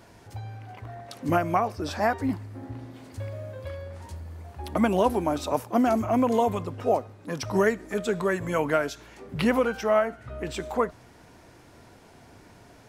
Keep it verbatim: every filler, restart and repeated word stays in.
My mouth is happy. I'm in love with myself. I mean, I'm, I'm in love with the pork. It's great. It's a great meal, guys. Give it a try. It's a quick